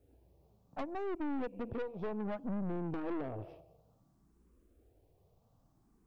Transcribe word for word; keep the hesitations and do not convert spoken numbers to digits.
Or maybe it depends on what you mean by love.